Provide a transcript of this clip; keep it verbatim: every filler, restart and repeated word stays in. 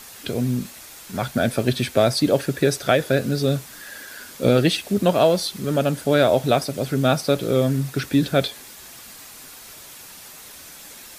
Und macht mir einfach richtig Spaß. Sieht auch für P S drei Verhältnisse äh, richtig gut noch aus, wenn man dann vorher auch Last of Us Remastered ähm, gespielt hat.